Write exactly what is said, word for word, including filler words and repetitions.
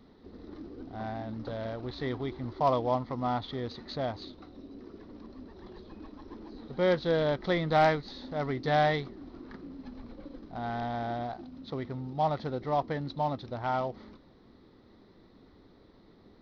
and uh, we'll see if we can follow on from last year's success. The birds are cleaned out every day, uh, so we can monitor the drop-ins, monitor the health.